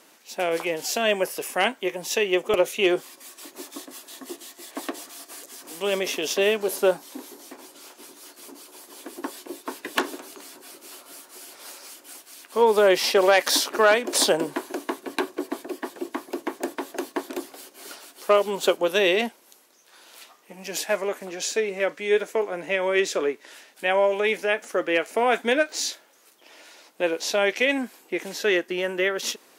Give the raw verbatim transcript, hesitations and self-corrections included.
So again, same with the front. You can see you've got a few blemishes there with the all those shellac scrapes and problems that were there. You can just have a look and just see how beautiful and how easily. Now I'll leave that for about five minutes. Let it soak in. You can see at the end there it's